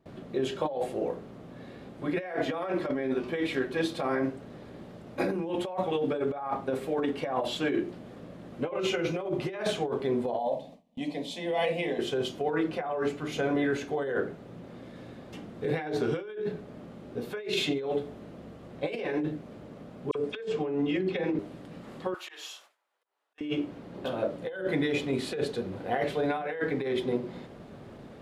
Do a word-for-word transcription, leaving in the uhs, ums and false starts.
is called for. We could have John come into the picture at this time, and we'll talk a little bit about the forty cal suit. Notice there's no guesswork involved. You can see right here it says forty calories per centimeter squared. It has the hood, the face shield, and with this one you can purchase the uh, air conditioning system. Actually not air conditioning,